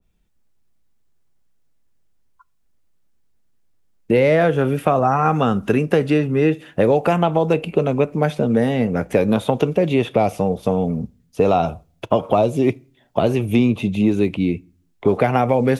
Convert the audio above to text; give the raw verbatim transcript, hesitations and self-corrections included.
É, eu já ouvi falar, mano, trinta dias mesmo. É igual o carnaval daqui que eu não aguento mais também. Não são trinta dias, claro, são, são, sei lá, quase, quase vinte dias aqui. Porque o carnaval mesmo